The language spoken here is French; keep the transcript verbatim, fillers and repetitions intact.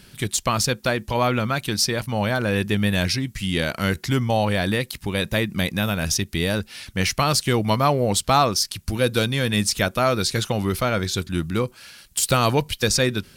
que tu pensais peut-être probablement que le C F Montréal allait déménager, puis euh, un club montréalais qui pourrait être maintenant dans la C P L. Mais je pense qu'au moment où on se parle, ce qui pourrait donner un indicateur de ce qu'est-ce qu'on veut faire avec ce club-là, tu t'en vas puis tu essaies de